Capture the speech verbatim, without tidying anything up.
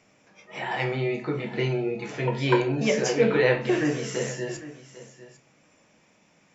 Yeah, I mean we could be playing different games. Yeah, like we could have different recesses.